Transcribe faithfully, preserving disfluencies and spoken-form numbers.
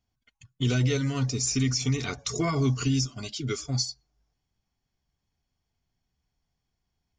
Il a également été sélectionné à trois reprises en équipe de France.